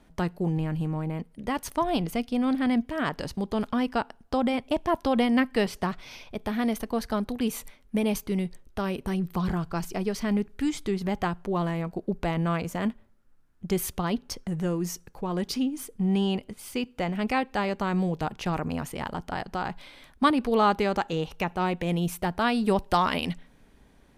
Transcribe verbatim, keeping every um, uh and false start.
tai kunnianhimoinen. That's fine, sekin on hänen päätös, mutta on aika toden, epätodennäköistä, että hänestä koskaan tulisi menestynyt tai, tai varakas. Ja jos hän nyt pystyisi vetämään puoleen jonkun upean naisen, despite those qualities, niin sitten hän käyttää jotain muuta charmia siellä, tai jotain manipulaatiota ehkä, tai penistä, tai jotain.